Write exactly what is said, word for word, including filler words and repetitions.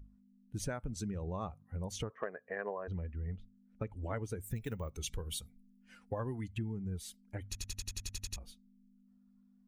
This happens to me a lot, right? I'll start trying to analyze my dreams. Like, why was I thinking about this person? Why were we doing this activity?